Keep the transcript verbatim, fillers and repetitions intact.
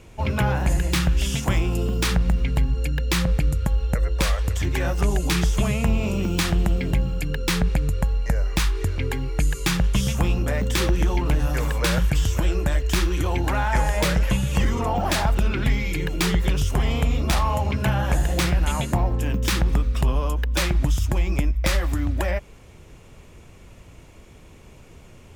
Swing. Everybody. Together we swing. Yeah. Swing back to your left. Your left. Swing back to your right. Your right. You don't have to leave. We can swing all night. When I walked into the club, they were swinging everywhere.